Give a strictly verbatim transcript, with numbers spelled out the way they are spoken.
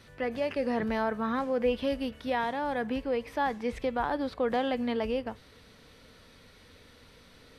प्रज्ञा के घर में और वहाँ वो देखेगी कियारा और अभी को एक साथ, जिसके बाद उसको डर लगने लगेगा।